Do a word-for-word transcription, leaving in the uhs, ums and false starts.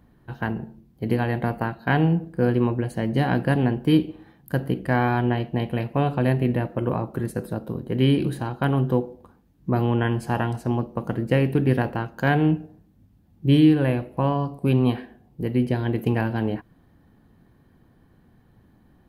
Akan. Jadi kalian ratakan ke lima belas saja agar nanti ketika naik-naik level kalian tidak perlu upgrade satu-satu. Jadi usahakan untuk bangunan sarang semut pekerja itu diratakan di level queennya. Jadi jangan ditinggalkan ya.